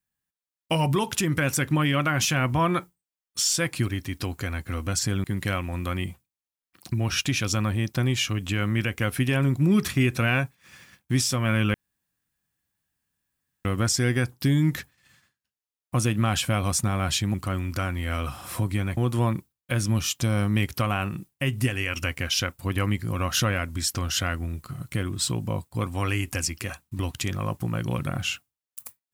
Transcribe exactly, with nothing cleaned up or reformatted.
A Blockchain Percek mai adásában security tokenekről beszélünk elmondani. Most is, ezen a héten is, hogy mire kell figyelnünk. Múlt hétre visszamenőleg beszélgettünk, az egy más felhasználási munkájunk, Dániel fogja neki. Ott van, ez most még talán egyel érdekesebb, hogy amikor a saját biztonságunk kerül szóba, akkor van létezik-e blockchain alapú megoldás.